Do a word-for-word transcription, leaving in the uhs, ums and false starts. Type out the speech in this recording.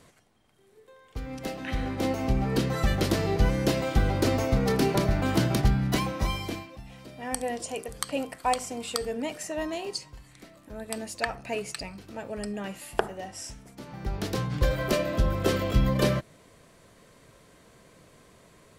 Now I'm going to take the pink icing sugar mix that I made and we're going to start pasting. You might want a knife for this.